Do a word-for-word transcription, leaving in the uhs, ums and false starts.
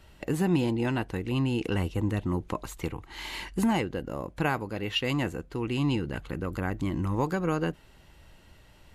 zamijenio na toj liniji legendarnu Postiru. Znaju da do pravoga rješenja za tu liniju, dakle do gradnje novoga broda,